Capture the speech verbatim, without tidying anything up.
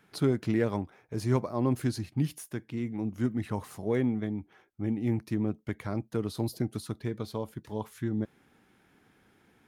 Zur Erklärung. Also, ich habe an und für sich nichts dagegen und würde mich auch freuen, wenn wenn irgendjemand Bekannter oder sonst irgendwas sagt: „Hey, pass auf, ich brauche für mei“